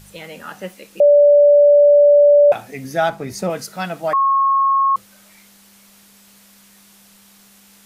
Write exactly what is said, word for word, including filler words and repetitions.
standing autistic. Yeah, exactly. So it's kind of like